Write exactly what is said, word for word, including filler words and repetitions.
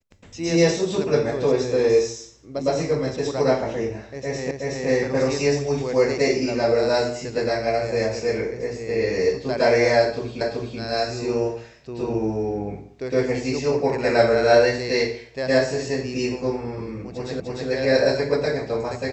Sí, sí, es un suplemento, este es, básicamente es pura cafeína, este, este, pero sí es muy fuerte y la verdad sí te dan ganas de hacer este, tu tarea, tu, tu gimnasio, tu, tu ejercicio, porque la verdad este, te hace sentir con mucha, mucha energía. Haz de cuenta que tomaste